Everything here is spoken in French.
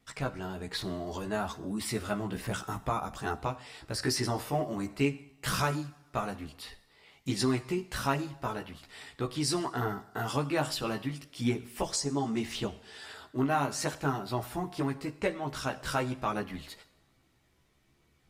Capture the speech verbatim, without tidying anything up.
remarquable hein, avec son renard, où c'est vraiment de faire un pas après un pas, parce que ces enfants ont été trahis par l'adulte. Ils ont été trahis par l'adulte. Donc ils ont un, un regard sur l'adulte qui est forcément méfiant. On a certains enfants qui ont été tellement tra- trahis par l'adulte.